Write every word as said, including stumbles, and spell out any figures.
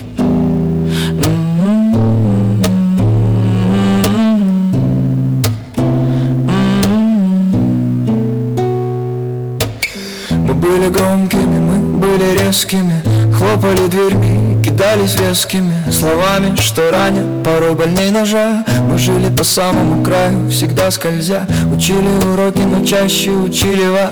Мы были громкими, мы были резкими, хлопали дверьми, кидались вескими словами, что ранят, порой больней ножа. Мы жили по самому краю, всегда скользя, учили уроки, но чаще учили вас.